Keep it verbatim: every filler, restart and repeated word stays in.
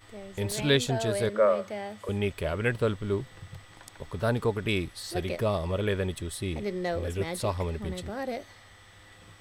Installation చేశాక కొన్ని cabinet తలుపులు ఒకదానికొకటి సరిగ్గా అమరలేదని చూసి నిరుత్సాహం అనిపించింది.